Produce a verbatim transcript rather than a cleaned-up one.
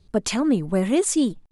But tell me, where is he?